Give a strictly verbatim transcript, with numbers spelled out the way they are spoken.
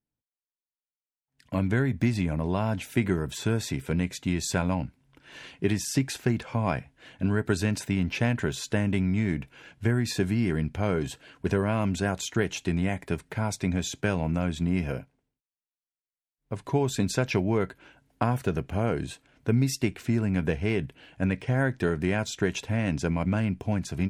I'm very busy on a large figure of Circe for next year's Salon. It is six feet high and represents the enchantress standing nude, very severe in pose, with her arms outstretched in the act of casting her spell on those near her. Of course, in such a work, after the pose, the mystic feeling of the head and the character of the outstretched hands are my main points of interest.